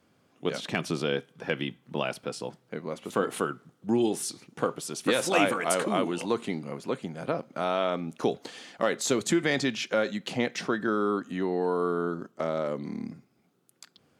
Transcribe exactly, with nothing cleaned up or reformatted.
Which yeah. counts as a heavy blast pistol. Heavy blast pistol. For, for rules purposes. For yes, flavor, I, it's I, cool. I was looking I was looking that up. Um, cool. All right, so with two advantage, uh, you can't trigger your... Um,